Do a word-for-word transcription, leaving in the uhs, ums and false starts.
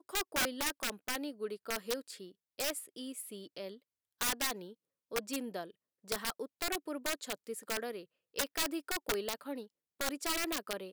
ପ୍ରମୁଖ କୋଇଲା କମ୍ପାନୀଗୁଡ଼ିକ ହେଉଛି S E C L, Adani ଓ ଜିନ୍ଦଲ, ଯାହା ଉତ୍ତର ପୂର୍ବ ଛତିଶଗଡ଼ରେ ଏକାଧିକ କୋଇଲା ଖଣି ପରିଚାଳନା କରେ ।